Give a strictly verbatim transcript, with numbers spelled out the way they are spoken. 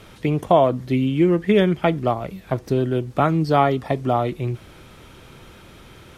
been called the European pipeline after the Banzai Pipeline in